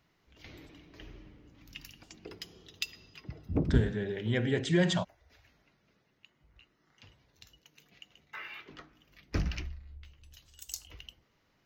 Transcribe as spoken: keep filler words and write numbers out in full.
对对对，也比较机缘巧。